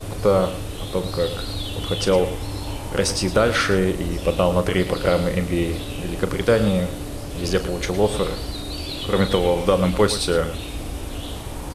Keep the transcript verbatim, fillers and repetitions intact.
О том, как он хотел расти дальше и подал на три программы эм би эй в Великобритании, везде получил оффер. Кроме того, в данном посте